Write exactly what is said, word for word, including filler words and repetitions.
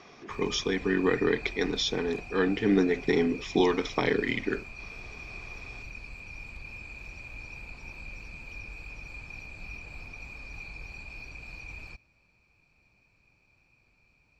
Pro-slavery rhetoric in the Senate earned him the nickname "Florida Fire Eater".